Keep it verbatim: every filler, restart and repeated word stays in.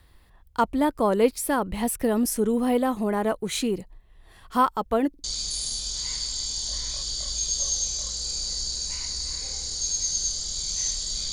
आपला कॉलेजचा अभ्यासक्रम सुरू व्हायला होणारा उशीर हा आपण